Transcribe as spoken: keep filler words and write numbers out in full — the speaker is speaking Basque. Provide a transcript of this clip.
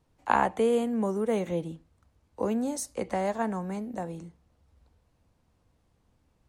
Ahateen modura igeri, oinez eta hegan omen dabil.